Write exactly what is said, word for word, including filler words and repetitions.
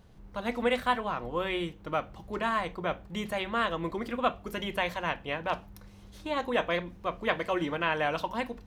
ตอนแรกกูไม่ได้คาดหวังเว้ยแต่แบบพอกูได้กูแบบดีใจมากอะมึงกูไม่คิดว่าแบบกูจะดีใจขนาดเนี้ยแบบเฮียกูอยากไปแบบกูอยากไปเกาหลีมานานแล้วแล้วเขาก็ให้กู